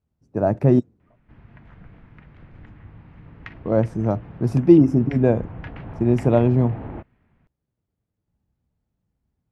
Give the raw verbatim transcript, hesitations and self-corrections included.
C'était la caille. Ouais, c'est ça. Mais c'est le pays, c'est le pays de la- c'est c'est la région.